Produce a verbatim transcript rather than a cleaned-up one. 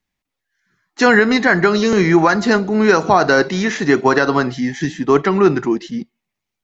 将人民战争应用于完全工业化的第一世界国家的问题是许多争论的主题。